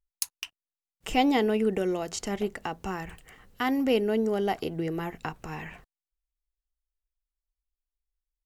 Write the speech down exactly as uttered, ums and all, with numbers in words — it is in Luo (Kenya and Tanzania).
Kenya noyudo loch tarik apar. An be nonyuola e dwe mar apar.